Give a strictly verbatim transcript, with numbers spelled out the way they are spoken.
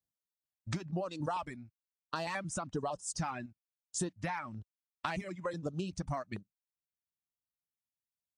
Good morning, Robin. I am Sumter Rothstein. Sit down. I hear you were in the meat department.